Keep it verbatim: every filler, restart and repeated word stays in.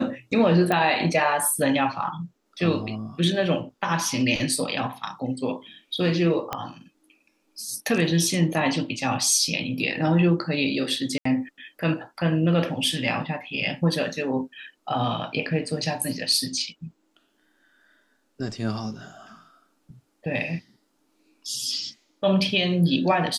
因为我是在一家私人药房，就不是那种大型连锁药房工作，所以就嗯，特别是现在就比较闲一点，然后就可以有时间跟跟那个同事聊一下天，或者就呃也可以做一下自己的事情。那挺好的。对，冬天以外的时